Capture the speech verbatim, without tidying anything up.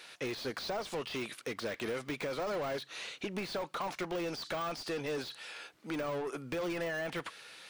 a successful chief executive, because otherwise he'd be so comfortably ensconced in his, you know, billionaire enterprise.